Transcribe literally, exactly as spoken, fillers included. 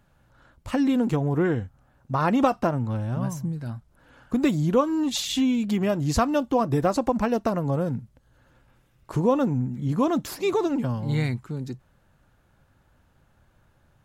팔리는 경우를 많이 봤다는 거예요. 맞습니다. 근데 이런 식이면 이, 삼 년 동안 네다섯 번 팔렸다는 거는 그거는 이거는 투기거든요. 예, 그 이제